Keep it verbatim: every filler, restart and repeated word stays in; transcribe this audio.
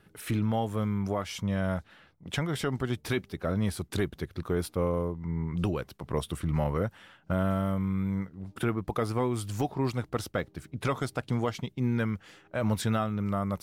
filmowym właśnie, ciągle chciałbym powiedzieć tryptyk, ale nie jest to tryptyk, tylko jest to duet po prostu filmowy, um, który by pokazywał z dwóch różnych perspektyw i trochę z takim właśnie innym emocjonalnym na,